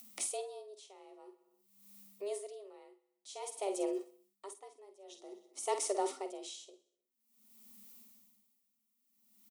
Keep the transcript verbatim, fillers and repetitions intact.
Ксения Нечаева. Незримая. Часть один. Оставь надежды, всяк сюда входящий.